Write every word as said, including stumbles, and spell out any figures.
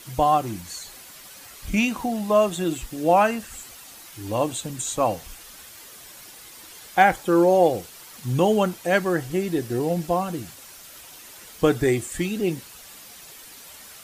bodies. He who loves his wife loves himself. After all, no one ever hated their own body, but they feed and